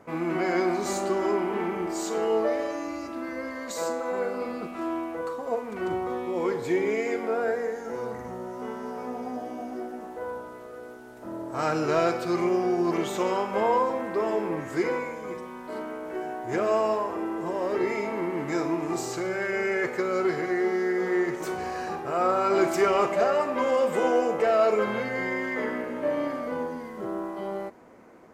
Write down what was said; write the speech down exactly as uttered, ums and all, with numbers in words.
En stund så är du snäll, kom och ge mig ro. Alla tror som om de vet, jag har ingen säkerhet. Allt jag kan och vågar nu